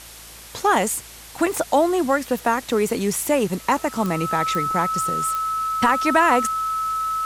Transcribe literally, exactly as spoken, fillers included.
Plus, Quince only works with factories that use safe and ethical manufacturing practices. Pack your bags